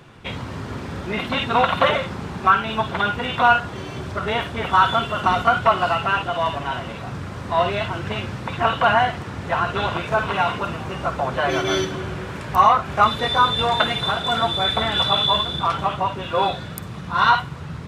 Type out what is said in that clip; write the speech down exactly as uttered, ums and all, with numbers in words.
निश्चित रूप से माननीय मुख्यमंत्री पर, प्रदेश के शासन प्रशासन पर लगातार दबाव बना रहेगा और ये अंतिम विकल्प है जहाँ जो विकल्प आपको निश्चित तक पहुँचाएगा। और कम से कम जो अपने घर पर लोग बैठे हैं, अठहत्तर के लोग, आप